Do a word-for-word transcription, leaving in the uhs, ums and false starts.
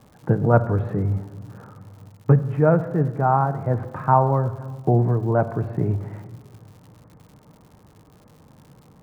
than leprosy. But just as God has power over leprosy,